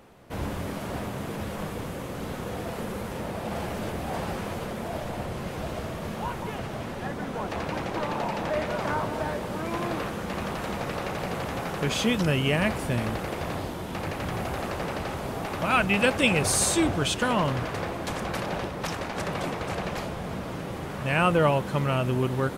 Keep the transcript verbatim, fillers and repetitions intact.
They're shooting the yak thing. Wow, dude, that thing is super strong. Now they're all coming out of the woodwork.